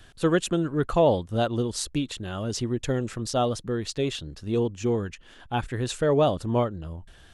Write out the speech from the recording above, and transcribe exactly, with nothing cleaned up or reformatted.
Sir Richmond recalled that little speech now as he returned from Salisbury Station to the Old George after his farewell to Martineau.